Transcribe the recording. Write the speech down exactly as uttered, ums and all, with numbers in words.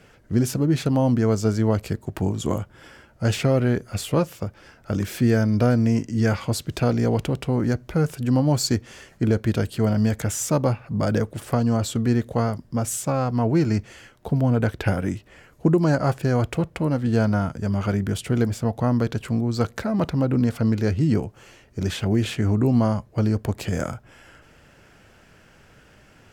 vilisababisha maombi ya wazazi wake kupuuzwa. Aishwarya Aswath alifia ndani ya hospitali ya watoto ya Perth Jumamosi iliyopita akiwa na miaka saba baada ya kufanywa asubiri kwa masaa mawili kumwona daktari. Huduma ya afya ya watoto na vijana ya Magharibi Australia imesema kwamba itachunguza kama tamaduni ya familia hiyo ilishawishi huduma waliopokea.